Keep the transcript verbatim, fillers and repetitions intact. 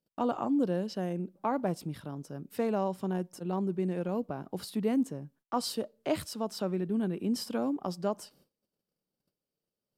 Alle anderen zijn arbeidsmigranten, veelal vanuit landen binnen Europa of studenten. Als je echt wat zou willen doen aan de instroom, als dat